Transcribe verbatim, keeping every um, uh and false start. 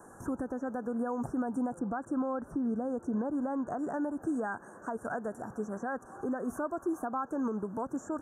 تتشدد اليوم في مدينة بالتيمور في ولاية ماريلاند الأمريكية، حيث أدت الاحتجاجات إلى إصابة سبعة من ضباط الشرطة